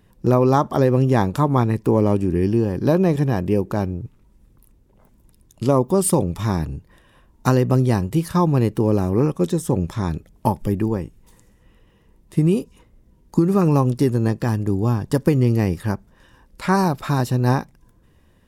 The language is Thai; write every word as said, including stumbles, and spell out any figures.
เรารับอะไรบางอย่างเข้ามาในตัวเราอยู่เรื่อยๆแล้วในขณะเดียวกันเราก็ส่งผ่านอะไรบางอย่างที่เข้ามาในตัวเราแล้วเราก็จะส่งผ่านออกไปด้วยทีนี้คุณฟังลองจินตนาการดูว่าจะเป็นยังไงครับถ้าภาชนะ